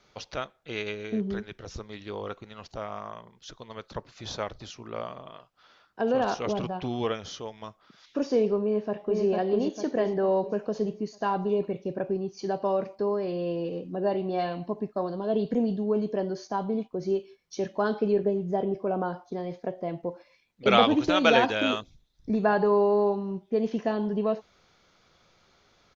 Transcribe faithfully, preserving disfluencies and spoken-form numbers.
costa e Mhm. prendi il prezzo migliore, quindi non sta, secondo me, troppo fissarti sulla, sulla- Allora, sulla guarda, struttura, insomma. forse mi conviene far così. All'inizio prendo qualcosa di più stabile perché proprio inizio da porto e magari mi è un po' più comodo. Magari i primi due li prendo stabili, così cerco anche di organizzarmi con la macchina nel frattempo. E Bravo, questa è dopodiché una gli bella idea. altri li vado mm, pianificando di volta